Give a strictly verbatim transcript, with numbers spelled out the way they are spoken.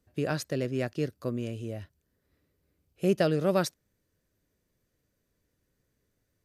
astelevia kirkkomiehiä. Heitä oli rovasti